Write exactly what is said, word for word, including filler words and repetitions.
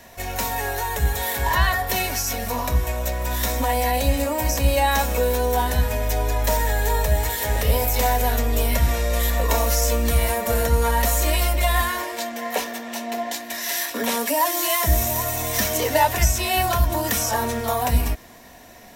А ты всего моя иллюзия была, ведь я во мне вовсе не была себя. Много лет тебя просила быть со мной,